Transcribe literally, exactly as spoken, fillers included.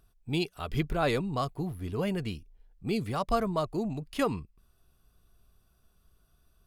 మీ అభిప్రాయం మాకు విలువైనది, మీ వ్యాపారం మాకు ముఖ్యం.